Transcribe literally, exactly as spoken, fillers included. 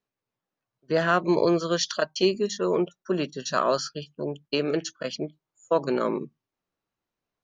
Wir haben unsere strategische und politische Ausrichtung dementsprechend vorgenommen.